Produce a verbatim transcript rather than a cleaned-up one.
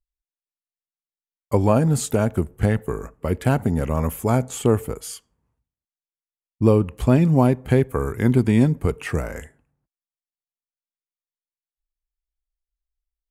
Align a stack of paper by tapping it on a flat surface. Load plain white paper into the input tray.